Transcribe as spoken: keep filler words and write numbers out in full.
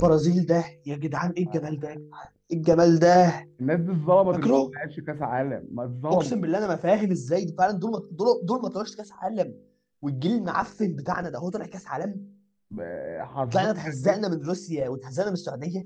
البرازيل ده يا جدعان، ايه الجمال ده يا جدعان، ايه الجمال ده. الناس دي اتظلمت ان ما فاكره طلعتش كاس عالم، ما اتظلمت. اقسم بالله انا ما فاهم ازاي دي فعلا، دول ما دول دول ما طلعوش كاس عالم، والجيل المعفن بتاعنا ده هو طلع كاس عالم. طلعنا حظنا كان اتهزقنا من روسيا واتهزقنا من السعوديه.